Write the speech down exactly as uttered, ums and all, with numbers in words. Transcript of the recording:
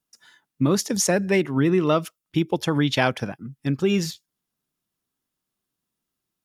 most have said they'd really love people to reach out to them. And please